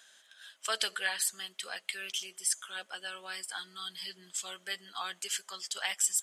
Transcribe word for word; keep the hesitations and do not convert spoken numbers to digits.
Photographs meant to accurately describe otherwise unknown, hidden, forbidden, or difficult-to-access